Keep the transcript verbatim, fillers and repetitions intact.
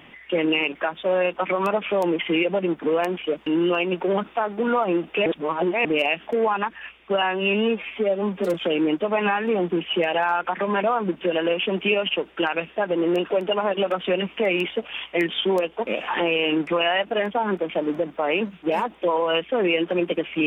que en el caso de Carlos Romero fue homicidio por imprudencia. No hay ningún obstáculo en que las autoridades cubanas puedan iniciar un procedimiento penal y enjuiciar a Carlos Romero en virtud de la ley ochenta y ocho. Claro está, teniendo en cuenta las declaraciones que hizo el sueco en rueda de prensa ante Salud del País. Ya, todo eso evidentemente que sí.